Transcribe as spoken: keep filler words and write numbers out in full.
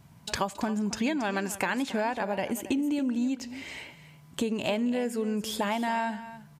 drauf konzentrieren, weil man es gar nicht hört, aber da ist in dem Lied gegen Ende so ein kleiner